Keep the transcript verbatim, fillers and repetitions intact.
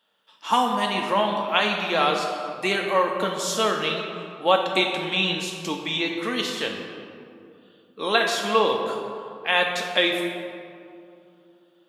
How many wrong ideas there are concerning what it means to be a Christian. Let's look at a